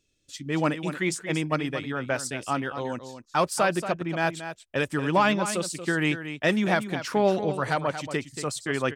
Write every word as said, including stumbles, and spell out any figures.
You may want to increase any money that you're investing on your own outside the company match. And if you're relying on Social Security and you have control over how much you take in Social Security, like